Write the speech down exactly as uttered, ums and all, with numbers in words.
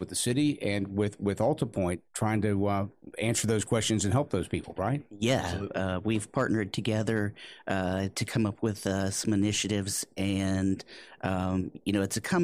with the city and with, with AltaPoint, trying to uh, answer those questions and help those people, right? Yeah, uh, we've partnered together uh, to come up with uh, some initiatives, and um, you know, it's a combination